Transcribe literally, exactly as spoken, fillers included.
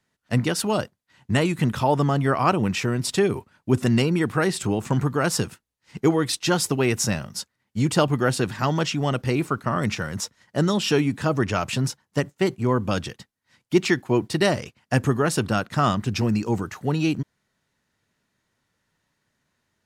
And guess what? Now you can call them on your auto insurance too with the Name Your Price tool from Progressive. It works just the way it sounds. You tell Progressive how much you want to pay for car insurance, and they'll show you coverage options that fit your budget. Get your quote today at Progressive dot com to join the over twenty-eight